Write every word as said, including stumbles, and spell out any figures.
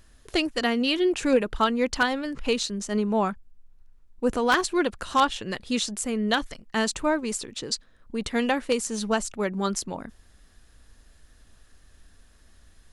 think that I need intrude upon your time and patience any more. With a last word of caution that he should say nothing as to our researches, we turned our faces westward once more.